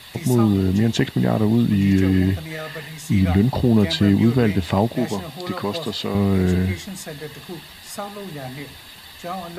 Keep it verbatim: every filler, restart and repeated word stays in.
mod mere end seks milliarder ud i, øh, i lønkroner til udvalgte faggrupper. Det koster så øh,